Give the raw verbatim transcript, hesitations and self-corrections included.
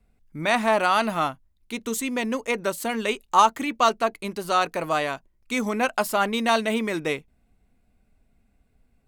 ਮੈਂ ਹੈਰਾਨ ਹਾਂ ਕਿ ਤੁਸੀਂ ਮੈਨੂੰ ਇਹ ਦੱਸਣ ਲਈ ਆਖ਼ਰੀ ਪਲ ਤੱਕ ਇੰਤਜ਼ਾਰ ਕਰਵਾਇਆ ਕਿ ਹੁਨਰ ਆਸਾਨੀ ਨਾਲ ਨਹੀਂ ਮਿਲਦੇ।